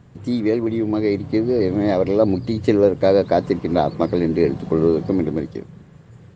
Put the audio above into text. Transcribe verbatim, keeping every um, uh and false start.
தீ வேல்வடிவமாக இருக்கிறது. எனவே அவர்களெல்லாம் முக்தி செல்வதற்காக காத்திருக்கின்ற ஆத்மாக்கள் என்று எடுத்துக்கொள்வதற்கும் இடமிருக்கிறது.